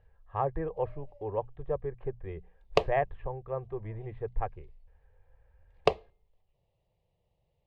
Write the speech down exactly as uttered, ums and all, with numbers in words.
হার্টের অসুখ ও রক্তচাপের ক্ষেত্রে ফ্যাট সংক্রান্ত বিধিনিষেধ থাকে।